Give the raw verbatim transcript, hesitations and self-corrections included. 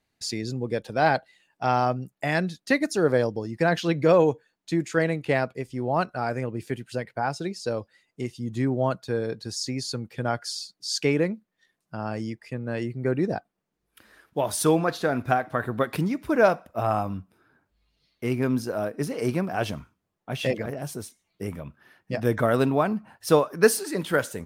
season. We'll get to that. Um, and tickets are available. You can actually go to training camp if you want. Uh, I think it'll be fifty percent capacity. So if you do want to to see some Canucks skating, uh, you can uh, you can go do that. Well, so much to unpack, Parker. But can you put up um, Agum's? Uh, is it Agum? Agum. I should Agum. I ask this. Agum. Yeah. The Garland one. So this is interesting.